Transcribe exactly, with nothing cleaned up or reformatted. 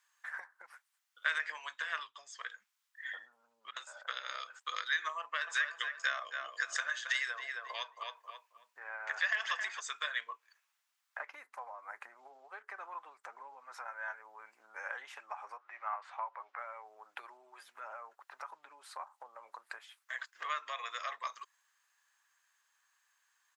هذا كان منتهى القسوة يعني. بس فليل نهار بقى تذاكر وبتاع، وكانت سنة شديدة كانت في حاجات لطيفة صدقني برضه. اكيد طبعا اكيد. وغير كده برضو التجربه مثلا يعني، والعيش اللحظات دي مع اصحابك بقى، والدروس بقى. وكنت بتاخد دروس صح ولا ما كنتش؟ انا كنت بقعد بره، ده اربع دروس.